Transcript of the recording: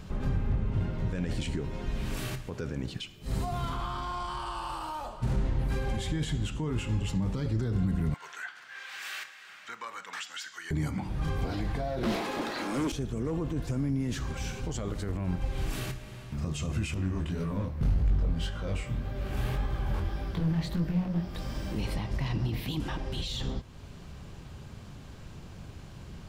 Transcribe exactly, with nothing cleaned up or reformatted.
Δεν έχεις γιο. Ποτέ δεν είχες. Η σχέση της κόρης σου με το Σταματάκη δεν την εγκρίνω ποτέ. Δεν πάμε το όμως στην οικογένειά μου. Παλικάρι, έδωσε το λόγο του ότι θα μείνει ήσυχος. Πώς άλλαξε γνώμη? Θα τους αφήσω λίγο καιρό και θα με ησυχάσουν. Τώρα στο βλέμμα του δεν θα κάνει βήμα πίσω.